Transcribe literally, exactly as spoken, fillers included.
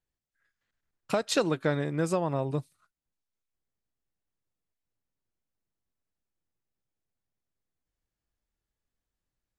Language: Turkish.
Kaç yıllık, hani ne zaman aldın?